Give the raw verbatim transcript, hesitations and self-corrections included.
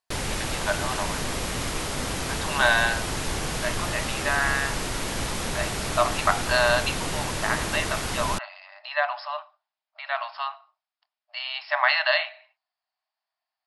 chỉ cần thôi rồi. Nói chung là đấy, có thể đi ra đấy, tầm thì bạn uh, đi mua một giá đấy, tầm chiều để đi ra Đồ Sơn, đi ra Đồ Sơn, đi xe máy ở đấy.